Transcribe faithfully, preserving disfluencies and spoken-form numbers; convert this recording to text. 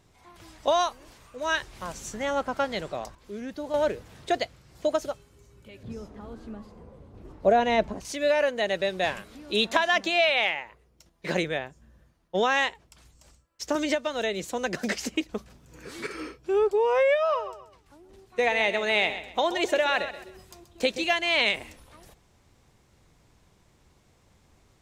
あお前あスネアはかかんねえのか。ウルトがある。ちょっと待ってフォーカスが。敵を倒しました。俺はねパッシブがあるんだよね。ベンベンいただきイカリムお前スタミジャパンの例にそんなガンガンしていいの怖いよ。てかねでもね本当にそれはある。敵がね